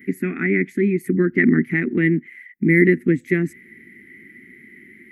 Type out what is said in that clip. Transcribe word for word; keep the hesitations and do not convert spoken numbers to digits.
So I actually used to work at Marquette when Meredith was just